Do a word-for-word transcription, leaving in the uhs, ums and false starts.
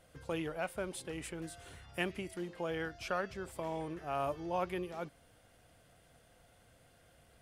Play your F M stations, M P three player, charge your phone, uh, log in. Uh,